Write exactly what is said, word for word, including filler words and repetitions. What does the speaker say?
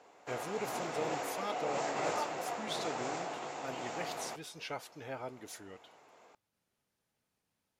Er wurde von seinem Vater bereits in frühester Jugend an die Rechtswissenschaften herangeführt.